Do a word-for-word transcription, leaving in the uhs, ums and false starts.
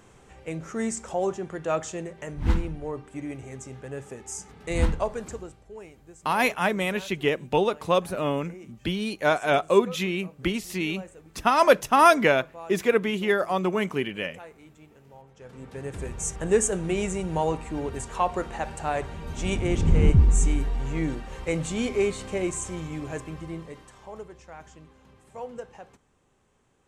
increased collagen production, and many more beauty-enhancing benefits. And up until this point, this I, I managed to get Bullet Club's own B, uh, uh, O G B C Tama Tonga is going to be here on the Winkley today. Benefits. And this amazing molecule is copper peptide G H K C U. And G H K C U has been getting a ton of attraction from the peptide.